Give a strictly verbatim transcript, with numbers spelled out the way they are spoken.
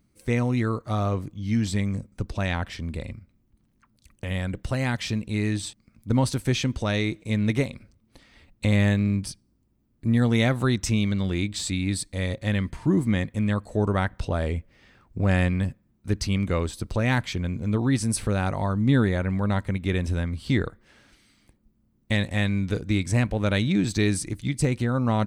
failure of using the play action game. And play action is the most efficient play in the game. And nearly every team in the league sees a, an improvement in their quarterback play when the team goes to play action. And, and the reasons for that are myriad, and we're not going to get into them here. And and the, the example that I used is if you take Aaron Rodgers